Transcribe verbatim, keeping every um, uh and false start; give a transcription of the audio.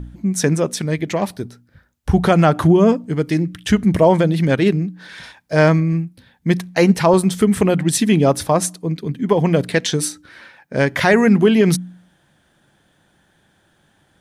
sensationell gedraftet. Puka Nacua, über den Typen brauchen wir nicht mehr reden, ähm, mit eintausendfünfhundert Receiving Yards fast und, und über hundert Catches. Äh, Kyren Williams